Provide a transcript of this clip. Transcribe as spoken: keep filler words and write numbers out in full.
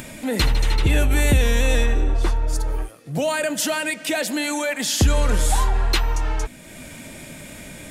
Me, you bitch. Boy, them trying to catch me with the shooters.